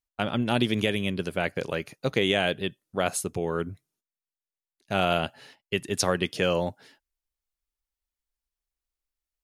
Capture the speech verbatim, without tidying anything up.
I'm not even getting into the fact that like, okay, yeah, it, it rests the board. Uh, it, it's hard to kill.